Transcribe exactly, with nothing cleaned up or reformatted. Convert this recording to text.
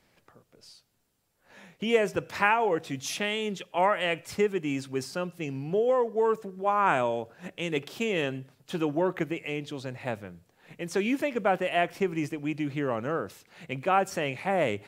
purpose. He has the power to change our activities with something more worthwhile and akin to the work of the angels in heaven. And so you think about the activities that we do here on earth, and God saying, hey,